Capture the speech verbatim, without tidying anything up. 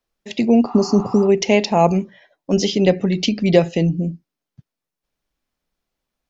Beschäftigung müssen Priorität haben und sich in der Politik wiederfinden.